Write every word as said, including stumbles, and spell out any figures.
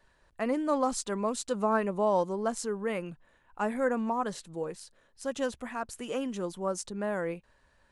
And in the lustre most divine of all, the lesser ring, I heard a modest voice, such as perhaps the angel's was to Mary.